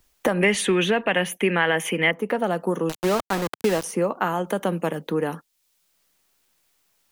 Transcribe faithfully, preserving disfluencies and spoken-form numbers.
També s'usa per estimar la cinètica de la corrosió en oxidació a alta temperatura.